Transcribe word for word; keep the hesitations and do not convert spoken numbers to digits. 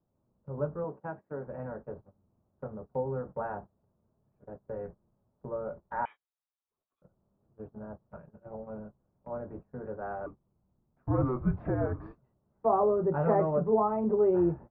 The liberal capture of anarchism from the polar blast, should I say, blow, ass, there's an ass sign. I don't want to, I want to be true to that. Trust the text. Follow the text blindly.